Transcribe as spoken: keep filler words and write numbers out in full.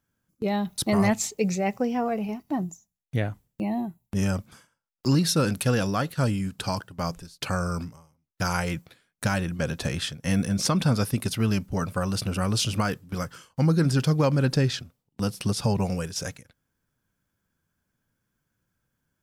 Yeah. Spot. And that's exactly how it happens. Yeah. Yeah. Yeah. Lisa and Kelly, I like how you talked about this term, uh, guide, guided meditation. And and sometimes I think it's really important for our listeners. Our listeners might be like, oh my goodness, they're talking about meditation. Let's let's hold on, wait a second.